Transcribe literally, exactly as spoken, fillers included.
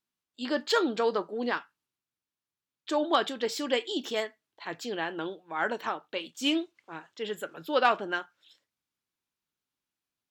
一个郑州的姑娘，周末就这休这一天，她竟然能玩了趟北京啊，这是怎么做到的呢？